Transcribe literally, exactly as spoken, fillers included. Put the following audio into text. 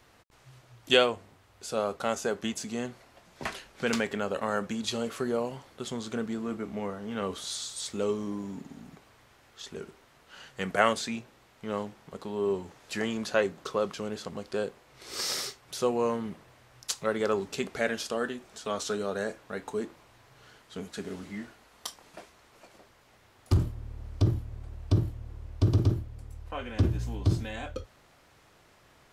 Yo, it's uh, Concept Beats again. Gonna make another R and B joint for y'all. This one's gonna be a little bit more, you know, slow, slow, and bouncy. You know, like a little dream type club joint or something like that. So um, I already got a little kick pattern started, so I'll show y'all that right quick. So we can take it over here. Probably gonna have this little snap.